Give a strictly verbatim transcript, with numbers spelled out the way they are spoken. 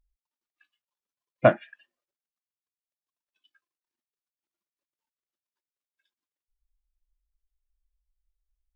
Perfect.